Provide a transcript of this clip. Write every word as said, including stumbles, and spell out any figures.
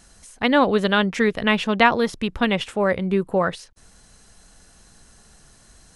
I know it was an untruth, and I shall doubtless be punished for it in due course.